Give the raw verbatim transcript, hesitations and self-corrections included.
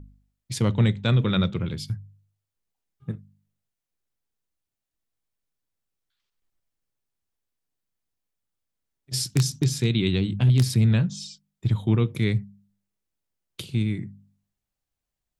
y se va conectando con la naturaleza. Es, es, es seria y hay, hay escenas, te lo juro, que, que